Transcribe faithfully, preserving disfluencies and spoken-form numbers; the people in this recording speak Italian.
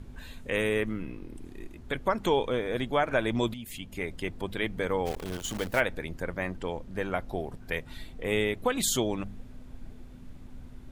Eh, per quanto eh, riguarda le modifiche che potrebbero eh, subentrare per intervento della Corte, eh, quali sono?